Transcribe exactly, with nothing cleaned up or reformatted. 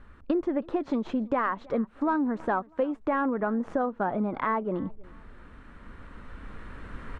Into the kitchen she dashed and flung herself face downward on the sofa in an agony.